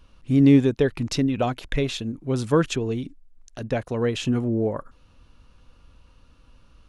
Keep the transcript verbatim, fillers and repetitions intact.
He knew that their continued occupation was virtually a declaration of war.